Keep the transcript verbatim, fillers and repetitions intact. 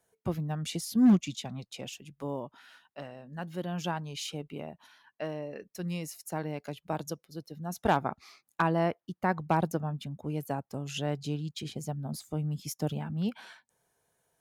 powinnam się smucić, a nie cieszyć, bo nadwyrężanie siebie to nie jest wcale jakaś bardzo pozytywna sprawa. Ale i tak bardzo Wam dziękuję za to, że dzielicie się ze mną swoimi historiami.